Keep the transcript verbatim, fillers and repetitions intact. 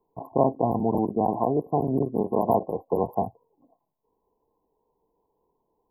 باید در مرورگرهای سنگی نظارت داشته باشد.